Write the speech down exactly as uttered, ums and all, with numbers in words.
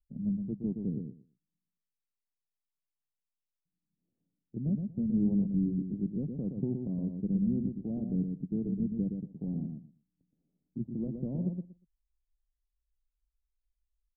and click OK. The next thing we want to do is adjust our profiles that are near the slab edge to go to mid-depth of slab. We select all the